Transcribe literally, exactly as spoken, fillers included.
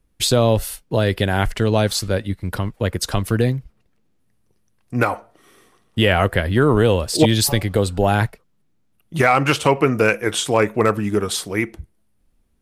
yourself like an afterlife so that you can come like it's comforting? No. Yeah, okay. You're a realist. Well, you just think it goes black? Yeah, I'm just hoping that it's like whenever you go to sleep,